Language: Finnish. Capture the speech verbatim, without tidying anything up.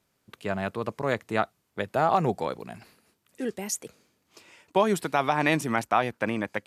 tutkijana ja tuota projektia vetää Anu Koivunen. Ylpeästi. Pohjustetaan vähän ensimmäistä aihetta niin, että